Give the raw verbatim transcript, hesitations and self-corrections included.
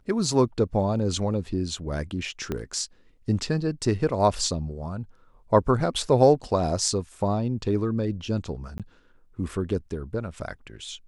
It was looked upon as one of his waggish tricks, intended to hit off someone, or perhaps the whole class of fine tailor-made gentlemen who forget their benefactors.